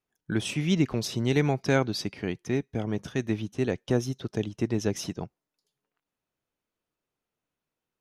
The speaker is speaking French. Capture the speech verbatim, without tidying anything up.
Le suivi des consignes élémentaires de sécurité permettrait d'éviter la quasi-totalité des accidents.